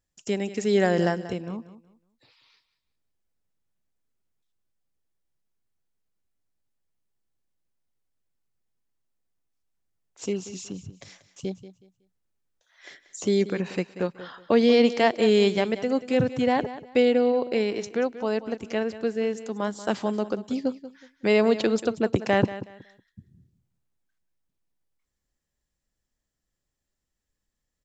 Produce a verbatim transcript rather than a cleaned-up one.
tienen que seguir adelante, ¿no? Sí, sí, sí, sí. Sí, perfecto. Oye, Erika, eh, ya me tengo que retirar, pero eh, espero poder platicar después de esto más a fondo contigo. Me dio mucho gusto platicar.